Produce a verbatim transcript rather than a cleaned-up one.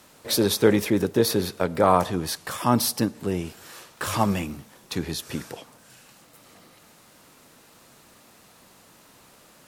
Exodus thirty-three, that this is a God who is constantly coming to his people.